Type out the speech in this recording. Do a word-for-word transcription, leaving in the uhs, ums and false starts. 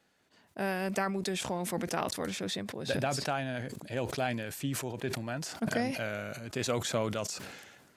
Uh, daar moet dus gewoon voor betaald worden, zo simpel is da- het. Daar betaal je een heel kleine fee voor op dit moment. Okay. En, uh, het is ook zo dat